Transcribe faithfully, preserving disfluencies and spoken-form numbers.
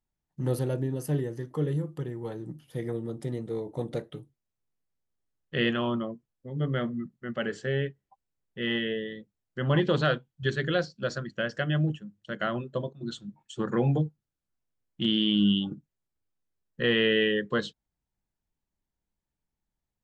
No son las mismas salidas del colegio, pero igual seguimos manteniendo contacto. Eh, no, no, no, me, me- me parece eh, bien bonito. O sea, yo sé que las, las amistades cambian mucho. O sea, cada uno toma como que su, su rumbo y eh, pues